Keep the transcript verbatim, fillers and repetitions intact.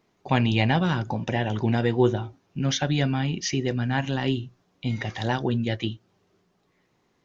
Quan hi anava a comprar alguna beguda, no sabia mai si demanar-la-hi en català o en llatí.